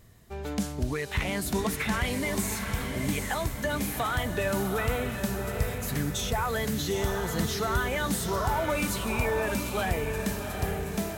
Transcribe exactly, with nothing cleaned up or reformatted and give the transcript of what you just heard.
With hands full of kindness, we help them find their way. Through challenges and triumphs, we're always here to play.